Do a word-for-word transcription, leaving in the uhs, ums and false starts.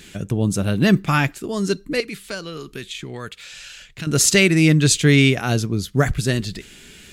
uh, the ones that had an impact, the ones that maybe fell a little bit short, kind of the state of the industry as it was represented